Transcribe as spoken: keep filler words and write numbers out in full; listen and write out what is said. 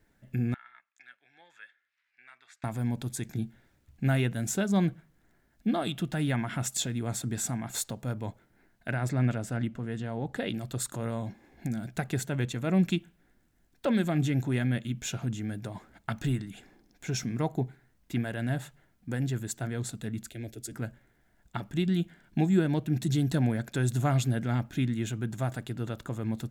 na umowy na dostawę motocykli na jeden sezon. No i tutaj Yamaha strzeliła sobie sama w stopę, bo Razlan Razali powiedział: ok, no to skoro takie stawiacie warunki, to my wam dziękujemy i przechodzimy do Aprilia. W przyszłym roku Team R N F będzie wystawiał satelickie motocykle Aprilia. Mówiłem o tym tydzień temu, jak to jest ważne dla Aprilii, żeby dwa takie dodatkowe motocykle